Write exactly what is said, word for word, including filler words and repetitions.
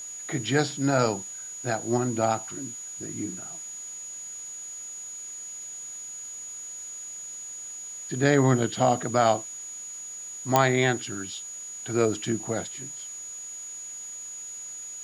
could just know that one doctrine that you know. Today we're going to talk about my answers to those two questions.